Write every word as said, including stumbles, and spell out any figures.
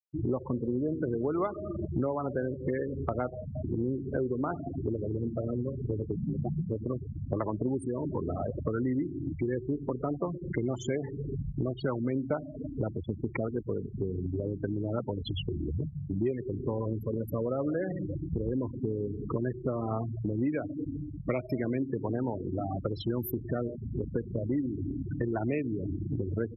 los contribuyentes de Huelva no van a tener que pagar ni un euro más de lo que vienen pagando de lo que nosotros por la contribución, por la por el I B I. Quiere decir, por tanto, que no se no se aumenta la presión fiscal que puede ser ya determinada por ese sueldo, ¿no? Viene con todos los informes favorables. Creemos que con esta medida prácticamente ponemos la presión fiscal respecto al I B I en la media del resto